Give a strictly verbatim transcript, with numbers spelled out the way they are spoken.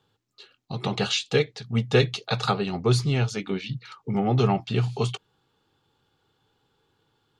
En tant qu'architecte, Witek a travaillé en Bosnie-Herzégovine au moment de l'Empire austro-hongrois.